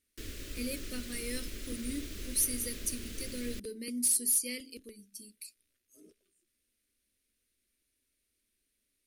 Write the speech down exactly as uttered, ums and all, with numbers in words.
Elle est par ailleurs connue pour ses activités dans le domaine social et politique.